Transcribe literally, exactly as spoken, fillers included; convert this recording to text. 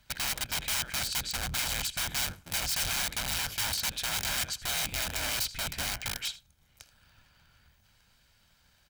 common interest is M I S P or S N I can interface into I S P and A S P connectors.